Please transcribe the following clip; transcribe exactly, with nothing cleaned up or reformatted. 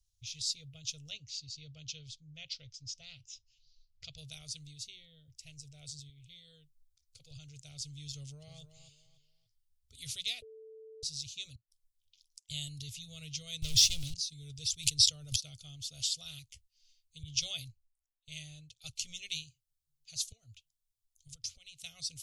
You should see a bunch of links. You see a bunch of metrics and stats. A couple of thousand views here, tens of thousands of views here, a couple of hundred thousand views overall. But you forget this is a human. And if you want to join those humans, you go to thisweekinstartups.com slash Slack and you join. And a community has formed. Over twenty thousand